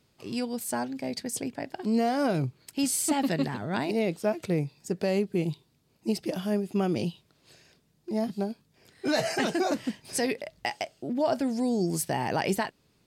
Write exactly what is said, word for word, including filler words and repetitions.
your son go to a sleepover? No. He's seven now, right? Yeah, exactly. He's a baby. He needs to be at home with mummy. Yeah, no. So uh, what are the rules there? Like, is that